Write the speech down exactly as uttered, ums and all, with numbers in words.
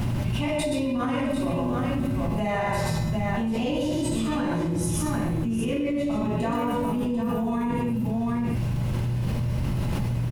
I kept being mindful, mindful that, that in ancient times, time, the image of a dove being born, born